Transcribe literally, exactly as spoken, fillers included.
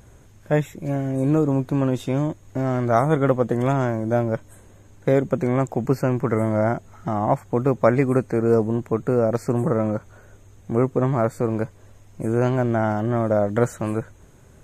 Cash இன்னொரு முக்கியமான விஷயம், அந்த ஆதார் கார்டை பார்த்தீங்களா, இதாங்க பேர் பார்த்தீங்கன்னா குப்புசாமி போட்டிருக்காங்க. ஆஃப் போட்டு பள்ளிக்கூட தெரு அப்படின்னு போட்டு அரசூரும் போடுறாங்க. விழுப்புரம் அரசூருங்க. இதுதாங்க நான் அண்ணனோட அட்ரஸ் வந்து